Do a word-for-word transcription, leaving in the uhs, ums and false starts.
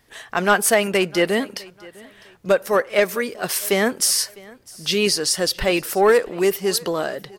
I'm not saying they didn't, but for every offense, Jesus has paid for it with his blood.